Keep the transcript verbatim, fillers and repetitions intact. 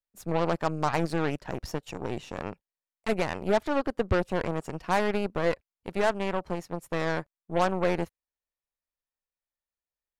It's more like a misery type situation. Again, you have to look at the birth chart in its entirety, but if you have natal placements there, one way to